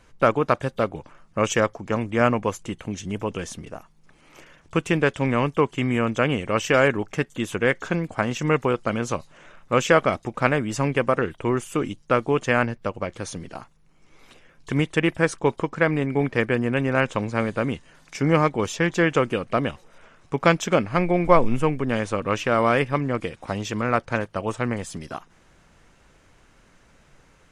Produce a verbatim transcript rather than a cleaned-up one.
없다고 답했다고 러시아 국영 리아노버스티 통신이 보도했습니다. 푸틴 대통령은 또 김 위원장이 러시아의 로켓 기술에 큰 관심을 보였다면서 러시아가 북한의 위성 개발을 도울 수 있다고 제안했다고 밝혔습니다. 드미트리 페스코프 크렘린궁 대변인은 이날 정상회담이 중요하고 실질적이었다며 북한 측은 항공과 운송 분야에서 러시아와의 협력에 관심을 나타냈다고 설명했습니다.